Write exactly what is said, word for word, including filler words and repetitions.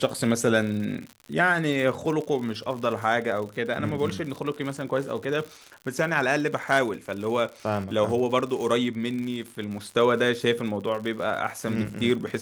شخص مثلا يعني خلقه مش افضل حاجه او كده، انا ما بقولش ان خلقي مثلا كويس او كده، بس يعني على الاقل بحاول. فاللي هو فاهمك لو فاهم هو برضو قريب مني في المستوى ده، شايف الموضوع بيبقى احسن بكتير، بحيث